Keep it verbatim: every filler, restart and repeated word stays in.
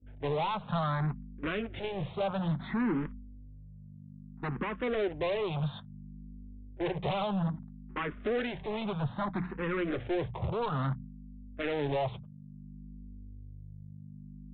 The last time, nineteen seventy-two, the Buffalo Braves went down by forty-three to the Celtics entering the fourth quarter and only lost